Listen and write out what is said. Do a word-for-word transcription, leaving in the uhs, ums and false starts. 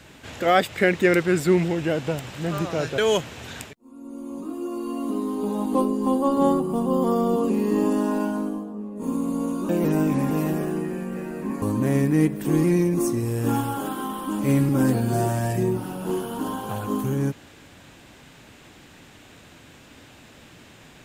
काश फ्रंट कैमरे पे जूम हो जाता, मैं दिखाता। तो many dreams yeah in my life I dream